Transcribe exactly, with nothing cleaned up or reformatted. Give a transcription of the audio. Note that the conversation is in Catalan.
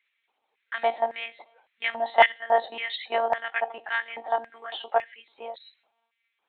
A més a més, hi ha una certa desviació de la vertical entre ambdues superfícies.